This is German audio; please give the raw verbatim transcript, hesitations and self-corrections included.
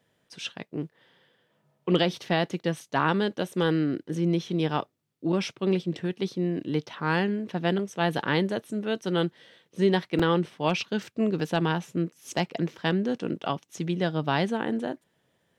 abzuschrecken. Und rechtfertigt das damit, dass man sie nicht in ihrer ursprünglichen tödlichen, letalen Verwendungsweise einsetzen wird, sondern sie nach genauen Vorschriften gewissermaßen zweckentfremdet und auf zivilere Weise einsetzt?